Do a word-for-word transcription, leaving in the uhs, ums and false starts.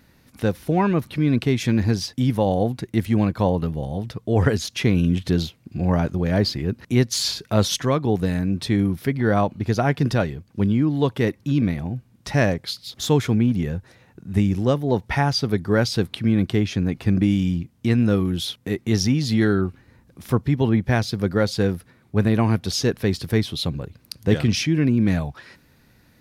The form of communication has evolved, if you want to call it evolved, or has changed is more the way I see it. It's a struggle then to figure out, because I can tell you, when you look at email, texts, social media, the level of passive-aggressive communication that can be in those is easier for people to be passive-aggressive when they don't have to sit face-to-face with somebody. They yeah. can shoot an email.